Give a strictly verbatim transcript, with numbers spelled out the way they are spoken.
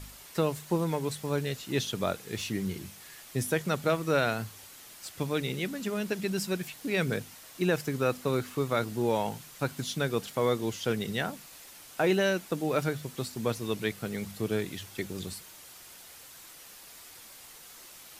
to wpływy mogą spowalniać jeszcze bardziej, silniej. Więc tak naprawdę spowolnienie będzie momentem, kiedy zweryfikujemy, ile w tych dodatkowych wpływach było faktycznego, trwałego uszczelnienia, a ile to był efekt po prostu bardzo dobrej koniunktury i szybkiego wzrostu.